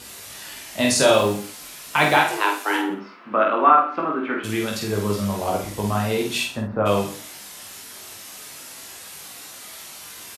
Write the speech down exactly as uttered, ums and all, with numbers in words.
And so I got to have friends, but a lot, some of the churches we went to, there wasn't a lot of people my age. And so